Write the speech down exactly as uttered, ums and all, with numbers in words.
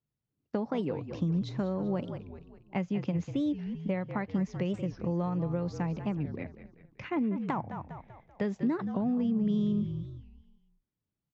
都会有停车位。As you can see, there are parking spaces along the roadside everywhere. 看到 does not only mean